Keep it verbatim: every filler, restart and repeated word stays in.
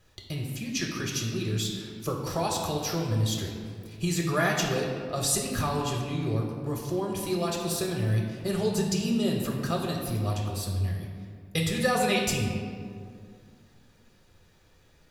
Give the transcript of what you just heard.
and future Christian leaders for cross-cultural ministry. He's a graduate of City College of New York Reformed Theological Seminary and holds a D Min from Covenant Theological Seminary. In two thousand eighteen,